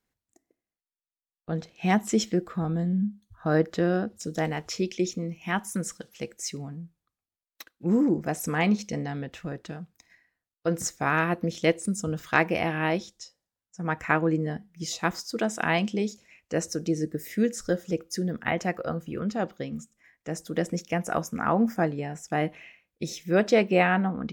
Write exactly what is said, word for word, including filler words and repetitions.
Und herzlich willkommen heute zu deiner täglichen Herzensreflexion. Uh, was meine ich denn damit heute? Und zwar hat mich letztens so eine Frage erreicht. Sag mal, Caroline, wie schaffst du das eigentlich, dass du diese Gefühlsreflexion im Alltag irgendwie unterbringst? Dass du das nicht ganz aus den Augen verlierst? Weil ich würde ja gerne und